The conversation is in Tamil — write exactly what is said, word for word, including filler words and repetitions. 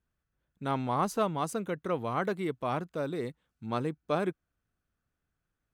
நான் மாசா மாசம் கட்டுற வாடகைய பார்த்தாலே மலைப்பா இருக்கு.